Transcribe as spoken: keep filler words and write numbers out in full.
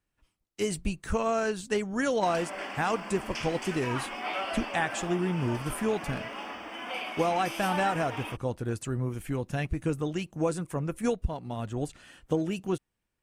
is because they realized how difficult it is to actually remove the fuel tank. Well, I found out how difficult it is to remove the fuel tank because the leak wasn't from the fuel pump modules. The leak was